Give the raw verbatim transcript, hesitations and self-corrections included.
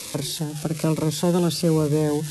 perquè el ressò de la seva veu